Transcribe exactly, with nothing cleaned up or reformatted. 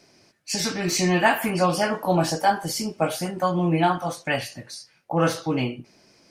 Se subvencionarà fins al zero coma setanta-cinc per cent del nominal dels préstecs corresponent.